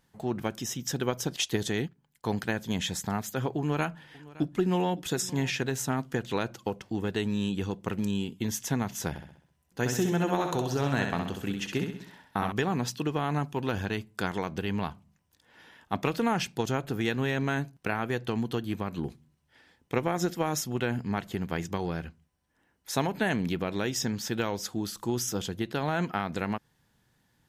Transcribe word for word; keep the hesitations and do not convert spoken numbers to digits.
roku dva tisíce dvacet čtyři, konkrétně šestnáctého února, uplynulo přesně šedesát pět let od uvedení jeho první inscenace. Ta se jmenovala Kouzelné pantoflíčky a byla nastudována podle hry Karla Drimla. A proto náš pořad věnujeme právě tomuto divadlu. Provázet vás bude Martin Weisbauer. V samotném divadle jsem si dal schůzku s ředitelem a drama